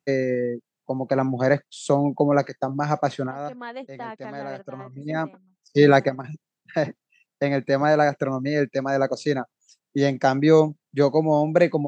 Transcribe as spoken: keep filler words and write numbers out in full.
eh, como que las mujeres son como las que están más Las apasionadas que más en el tema destacan, de la la verdad, en ese gastronomía, tema. sí, la que más en el tema de la gastronomía y el tema de la cocina. Y en cambio, yo como hombre, como